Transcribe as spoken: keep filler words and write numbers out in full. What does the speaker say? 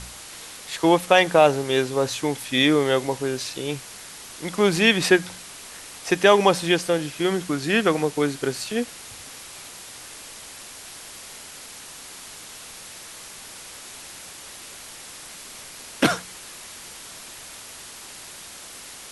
Acho que eu vou ficar em casa mesmo, vou assistir um filme, alguma coisa assim. Inclusive, você você tem alguma sugestão de filme, inclusive, alguma coisa pra assistir?